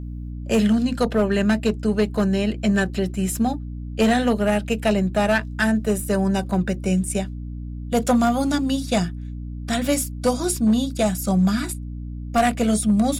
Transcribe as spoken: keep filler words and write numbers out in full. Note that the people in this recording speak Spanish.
El único problema que tuve con él en atletismo era lograr que calentara antes de una competencia. Le tomaba una milla, tal vez dos millas o más, para que los músculos